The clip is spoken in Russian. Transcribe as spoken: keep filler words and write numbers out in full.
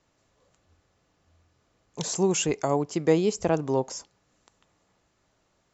слушай а у тебя есть роблокс